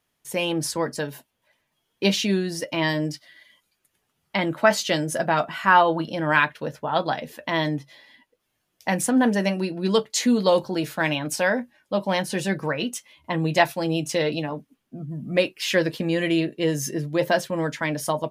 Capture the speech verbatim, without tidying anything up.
same sorts of issues and and questions about how we interact with wildlife. And and sometimes I think we we look too locally for an answer. Local answers are great, and we definitely need to, you know, make sure the community is is with us when we're trying to solve a